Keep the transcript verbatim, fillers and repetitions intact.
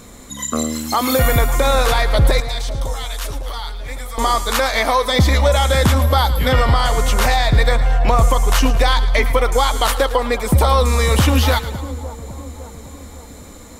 I'm living a thug life, I take that shit out of Tupac. Niggas mouth the nut and hoes ain't shit without that juice box. Never mind what you had, nigga, motherfuck what you got. Ayy, for the guap, I step on niggas' toes and leave them shoe shot.